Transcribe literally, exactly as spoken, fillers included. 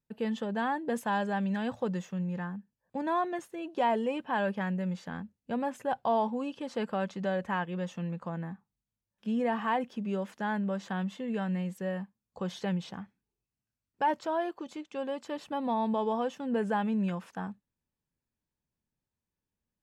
ساکن شدن به سرزمینای خودشون میرن. اونا هم مثل یک گله پراکنده میشن یا مثل آهویی که شکارچی داره تعقیبشون میکنه. گیر هر کی بیفتن با شمشیر یا نیزه کشته میشن. بچه های کوچیک جلوی چشم مامان باباهاشون به زمین میافتن.